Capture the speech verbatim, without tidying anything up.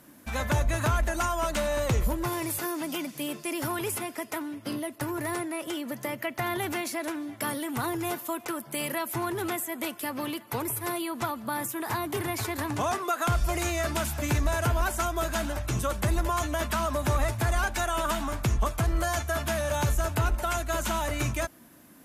घाट लावांगे हुमानी साम गिनती तेरी होली से खत्म इल्ला टूरा नहीं बता कटाले बेशरम कल माँ ने फोटो तेरा फोन में से देखा बोली कौन सा यो बाबा सुन आगे रशरम हम बखापनी है मस्ती में रवा सा मगन जो दिल मानना काम वो है करा करा हम हो तन्ने तेरा सब बाता का सारी क्या